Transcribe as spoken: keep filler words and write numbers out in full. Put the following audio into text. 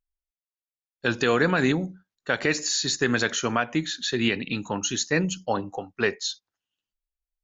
El teorema diu que aquests sistemes axiomàtics serien inconsistents o incomplets.